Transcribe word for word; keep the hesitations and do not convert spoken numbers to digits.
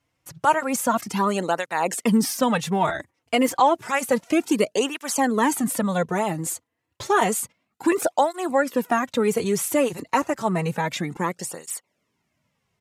buttery soft Italian leather bags, and so much more. And is all priced at fifty to eighty percent less than similar brands. Plus, Quince only works with factories that use safe and ethical manufacturing practices.